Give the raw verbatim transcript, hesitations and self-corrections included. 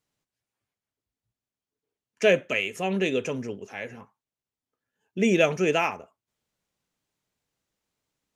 在北方这个政治舞台上，力量最大的